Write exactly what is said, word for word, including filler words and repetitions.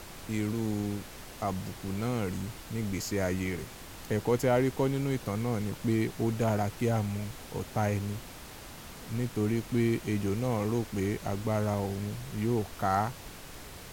irú àbùkù náà rí nígbésí ayé rẹ̀. Ẹ̀kọ́ tí a rí kọ́ nínú ìtàn náà ni pé ó dára kí a mọ ọ̀tá ẹni, nítorí pé ejò náà rò pé agbára òun yóò ká